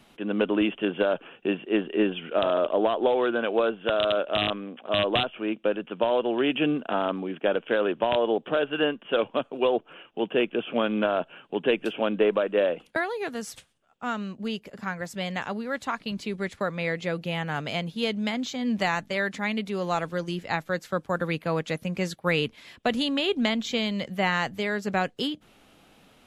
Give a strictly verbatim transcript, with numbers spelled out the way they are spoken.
in the Middle East is uh, is is, is uh, a lot lower than it was uh, um, uh, last week, but it's a volatile region. Um, we've got a fairly volatile president, so we'll we'll take this one uh, we'll take this one day by day. Earlier this um, week, Congressman, uh, we were talking to Bridgeport Mayor Joe Ganim, and he had mentioned that they're trying to do a lot of relief efforts for Puerto Rico, which I think is great. But he made mention that there's about eight